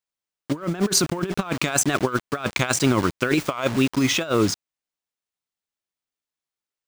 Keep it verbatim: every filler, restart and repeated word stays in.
We're a member-supported podcast network broadcasting over thirty-five weekly shows